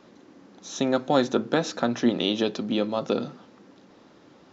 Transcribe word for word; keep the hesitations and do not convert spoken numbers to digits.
Singapore is the best country in Asia to be a mother